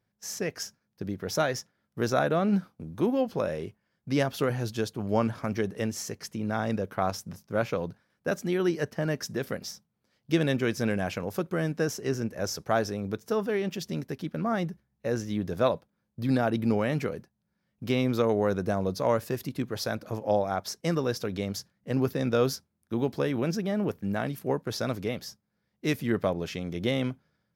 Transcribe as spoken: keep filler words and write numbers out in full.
six to be precise, reside on Google Play. The App Store has just one hundred sixty-nine that crossed the threshold. That's nearly a ten x difference. Given Android's international footprint, this isn't as surprising, but still very interesting to keep in mind as you develop. Do not ignore Android. Games are where the downloads are. fifty-two percent of all apps in the list are games, and within those, Google Play wins again with ninety-four percent of games. If you're publishing a game,